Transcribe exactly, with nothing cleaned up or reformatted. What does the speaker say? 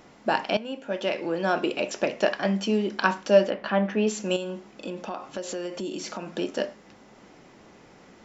but any project would not be expected until after the country's main import facility is completed